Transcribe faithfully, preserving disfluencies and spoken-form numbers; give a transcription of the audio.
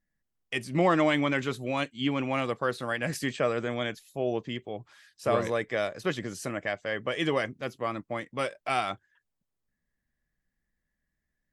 it's more annoying when there's just one you and one other person right next to each other than when it's full of people. So right. I was like, uh, especially because it's Cinema Cafe. But either way, that's beyond the point. But uh,